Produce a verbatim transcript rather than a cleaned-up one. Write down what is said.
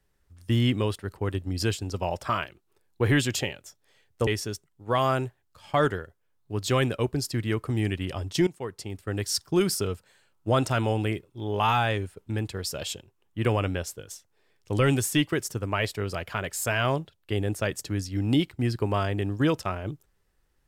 the most recorded musicians of all time. Well, here's your chance. The bassist Ron Carter will join the Open Studio community on June fourteenth for an exclusive, one-time only live mentor session. You don't want to miss this. To learn the secrets to the maestro's iconic sound, gain insights to his unique musical mind in real time,